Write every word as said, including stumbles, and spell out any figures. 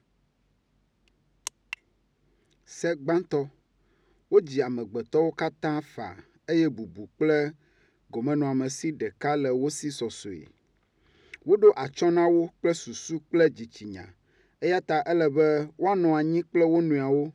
Se gbãtɔ, wodzi amegbetɔwo katã faa eye bubu kple gɔmenɔamesi ɖeka le wo si sɔsɔe. Woɖo atsyɔ̃ na wo kple susu kple dzitsinya eya ta ele be woanɔ anyi kple wo nɔewo